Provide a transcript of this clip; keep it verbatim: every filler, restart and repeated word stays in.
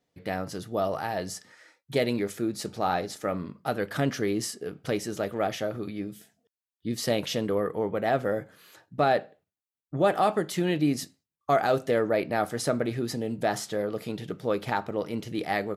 breakdowns, as well as getting your food supplies from other countries, places like Russia, who you've you've sanctioned or or whatever. But what opportunities are out there right now for somebody who's an investor looking to deploy capital into the agriculture